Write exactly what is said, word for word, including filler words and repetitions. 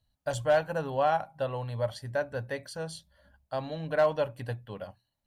Es va graduar de la Universitat de Texas amb un grau d'arquitectura.